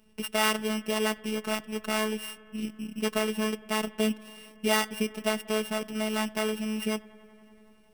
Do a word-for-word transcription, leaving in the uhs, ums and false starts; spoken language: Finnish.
tärkeä joka, joka olisi, joka olisi ollut tarpeen. Ja sitten taas toisaalta meillä on tällaisia